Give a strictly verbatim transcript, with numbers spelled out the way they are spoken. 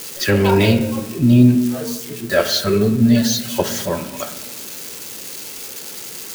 determining the absoluteness of formula.